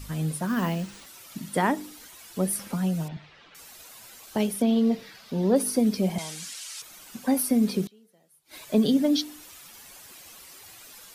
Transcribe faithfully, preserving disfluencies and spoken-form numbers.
mind's eye, death was final. By saying, listen to him, listen to Jesus, and even